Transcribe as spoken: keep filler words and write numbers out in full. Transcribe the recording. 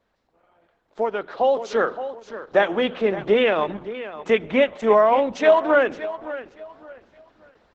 for the culture that we condemn to get to our own children.